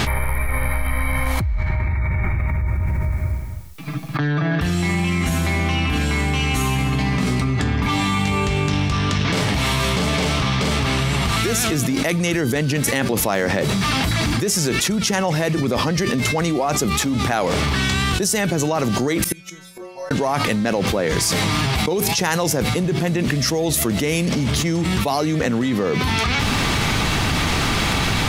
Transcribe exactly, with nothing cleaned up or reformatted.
This is the Egnator Vengeance amplifier head. This is a two-channel head with one hundred twenty watts of tube power. This amp has a lot of great features for hard rock and metal players. Both channels have independent controls for gain, E Q, volume, and reverb.